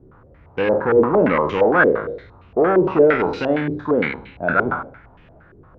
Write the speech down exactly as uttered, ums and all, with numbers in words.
They are called windows or layers. All share the same screen and